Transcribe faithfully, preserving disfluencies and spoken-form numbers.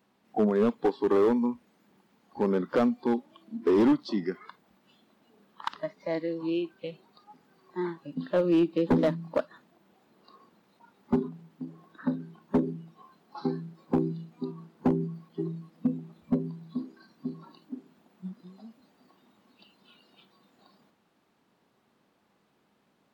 Comunidad Pozo Redondo, con el canto Beruchiga. Kasaruvite, ah, kawite sakwa.